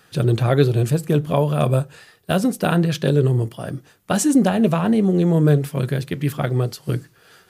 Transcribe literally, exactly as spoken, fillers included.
ich an ein Tages- oder ein Festgeld brauche, aber lass uns da an der Stelle nochmal bleiben. Was ist denn deine Wahrnehmung im Moment, Volker? Ich gebe die Frage mal zurück.